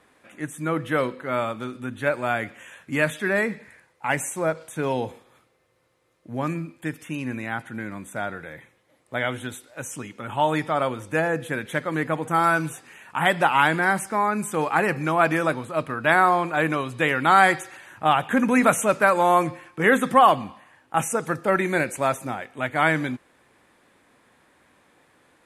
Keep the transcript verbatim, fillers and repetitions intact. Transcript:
It's no joke, uh, the, the jet lag. Yesterday, I slept till one fifteen in the afternoon on Saturday. Like I was just asleep. And Holly thought I was dead. She had to check on me a couple times. I had the eye mask on, so I have no idea like it was up or down. I didn't know it was day or night. Uh, I couldn't believe I slept that long. But here's the problem. I slept for thirty minutes last night. Like I am in